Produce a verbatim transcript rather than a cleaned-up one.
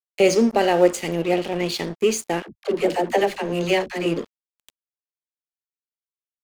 És un palauet senyorial renaixentista, propietat de la família Aril.